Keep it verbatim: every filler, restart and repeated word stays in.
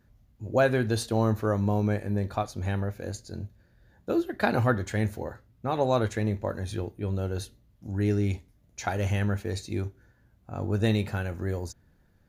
weathered the storm for a moment and then caught some hammer fists. And those are kind of hard to train for. Not a lot of training partners you'll you'll notice really try to hammer fist you uh, with any kind of reels.